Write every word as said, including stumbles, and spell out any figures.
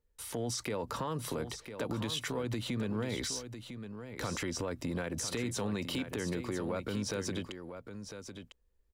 full-scale conflict full-scale that would destroy the human race. The human race. Countries like the United Countries States only like keep United their nuclear weapons as a